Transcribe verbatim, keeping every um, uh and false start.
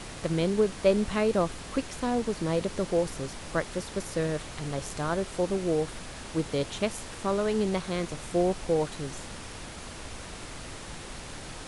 The men were then paid off, quick sail was made of the horses, breakfast was served, and they started for the wharf, with their chests following in the hands of four porters.